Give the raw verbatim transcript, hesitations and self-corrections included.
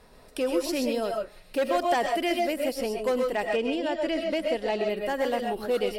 que un señor que vota tres veces en contra, que niega tres veces la libertad de las mujeres,